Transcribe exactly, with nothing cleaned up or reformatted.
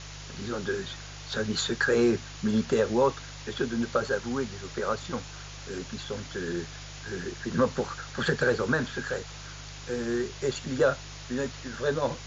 disons, de services secrets, militaires ou autres, bien sûr de ne pas avouer des opérations euh, qui sont euh, euh, évidemment pour, pour cette raison même secrètes. Euh, Est-ce qu'il y a une, vraiment